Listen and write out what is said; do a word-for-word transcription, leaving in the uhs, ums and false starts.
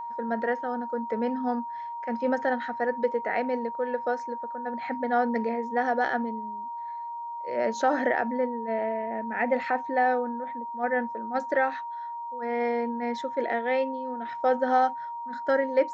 في المدرسة وأنا كنت منهم. كان في مثلا حفلات بتتعمل لكل فصل، فكنا بنحب نقعد نجهز لها بقى من آه، شهر قبل ال- ميعاد الحفلة، ونروح نتمرن في المسرح ونشوف الأغاني ونحفظها ونختار اللبس.